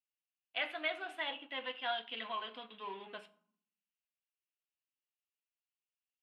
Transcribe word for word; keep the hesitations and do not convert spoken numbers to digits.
Essa mesma série que teve aquela, aquele rolê todo do Lucas